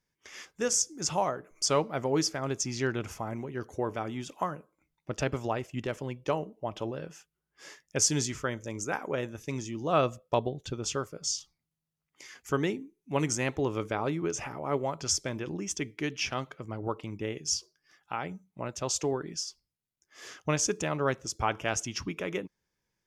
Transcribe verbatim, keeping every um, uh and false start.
This is hard, so I've always found it's easier to define what your core values aren't, what type of life you definitely don't want to live. As soon as you frame things that way, the things you love bubble to the surface. For me, one example of a value is how I want to spend at least a good chunk of my working days. I want to tell stories. When I sit down to write this podcast each week, I get